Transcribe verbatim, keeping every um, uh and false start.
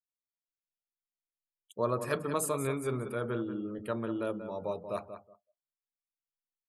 ولا تحب مثلا ننزل نتقابل نكمل لعب مع بعض تحت؟